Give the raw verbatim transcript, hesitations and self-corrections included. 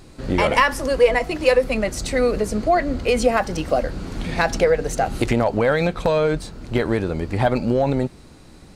You and absolutely, and I think the other thing that's true, that's important, is you have to declutter. You have to get rid of the stuff. If you're not wearing the clothes, get rid of them. If you haven't worn them in